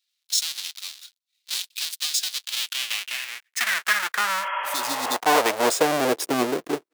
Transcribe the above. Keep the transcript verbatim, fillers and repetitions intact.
sans vous les prendre. Et quand vous pensez à votre premier compte bancaire, tu sais, dans le temps, là, vous faisiez vos dépôts avec vos scènes, la petite enveloppe, là.